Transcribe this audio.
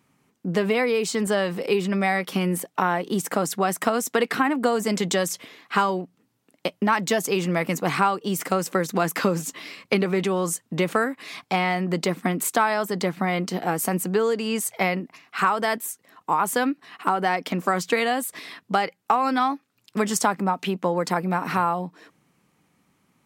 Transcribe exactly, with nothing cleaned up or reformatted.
the variations of Asian Americans, uh, East Coast, West Coast, but it kind of goes into just how, not just Asian Americans, but how East Coast versus West Coast individuals differ, and the different styles, the different uh, sensibilities, and how that's awesome, how that can frustrate us. But all in all, we're just talking about people. We're talking about how